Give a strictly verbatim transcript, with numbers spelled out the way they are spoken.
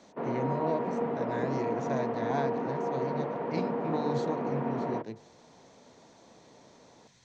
que yo no lo voy a presentar a nadie, o sea, ya, ya eso ahí ya, incluso, incluso yo te